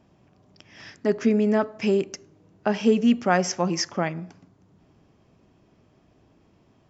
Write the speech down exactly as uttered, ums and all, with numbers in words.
the criminal paid a heavy price for his crime